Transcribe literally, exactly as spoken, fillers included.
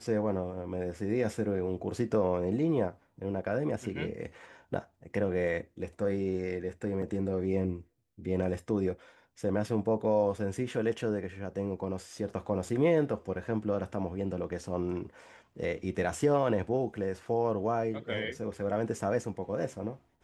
Sí, bueno, me decidí a hacer un cursito en línea en una academia, así Ujú. que nada, creo que le estoy, le estoy metiendo bien, bien al estudio. Se me hace un poco sencillo el hecho de que yo ya tengo cono- ciertos conocimientos. Por ejemplo, ahora estamos viendo lo que son eh, iteraciones, bucles, for, while. Ok. eh, se- seguramente sabes un poco de eso, ¿no?